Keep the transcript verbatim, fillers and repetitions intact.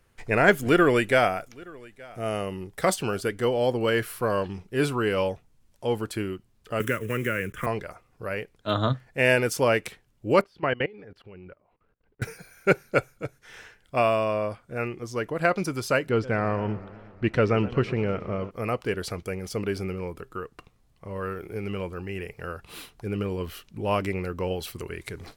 And I've literally got, literally got um, customers that go all the way from Israel over to, I've got one guy in Tonga, right? Uh-huh. And it's like, what's my maintenance window? uh, and it's like, what happens if the site goes down because I'm pushing a, a an update or something and somebody's in the middle of their group or in the middle of their meeting or in the middle of logging their goals for the week? And